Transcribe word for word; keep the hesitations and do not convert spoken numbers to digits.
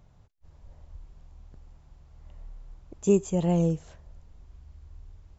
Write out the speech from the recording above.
дети рэйв